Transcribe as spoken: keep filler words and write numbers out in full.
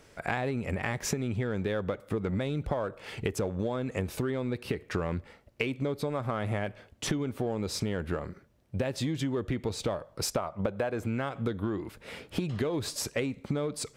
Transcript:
adding and accenting here and there, but for the main part, it's a one and three on the kick drum, eighth notes on the hi-hat, two and four on the snare drum. That's usually where people start stop, but that is not the groove. He ghosts eighth notes